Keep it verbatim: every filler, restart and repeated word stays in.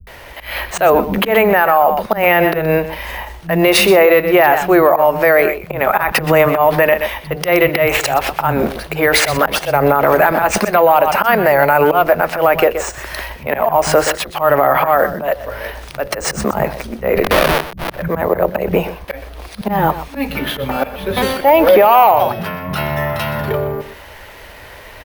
So getting that all planned and initiated, yes, we were all very, you know, actively involved in it. The day-to-day stuff, I'm here so much that I'm not over that. I spend a lot of time there, and I love it, and I feel like it's, you know, also such a part of our heart, but but this is my day-to-day, my real baby. Yeah. Thank you so much. This is Thank y'all.